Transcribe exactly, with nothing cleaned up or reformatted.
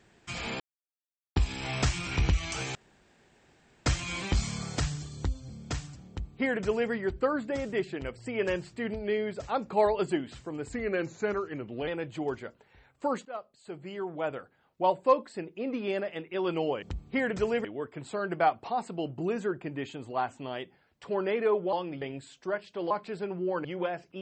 Here to deliver your Thursday edition of C N N Student News, I'm Carl Azuz from the C N N Center in Atlanta, Georgia. First up, severe weather. While folks in Indiana and Illinois here to deliver were concerned about possible blizzard conditions last night, tornado warnings stretched to watches and warn U S